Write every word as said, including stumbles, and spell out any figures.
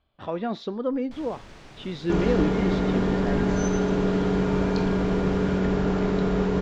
好像什么都没做，其实没有一件事情不参与。